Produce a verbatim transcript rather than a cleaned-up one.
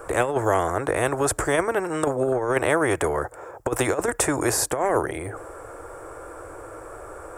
Elrond and was preeminent in the war in Eriador, but the other two Istari